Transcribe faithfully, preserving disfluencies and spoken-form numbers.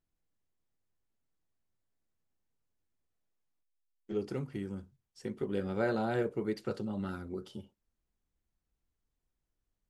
Tranquilo, tranquilo. Sem problema. Vai lá, eu aproveito para tomar uma água aqui.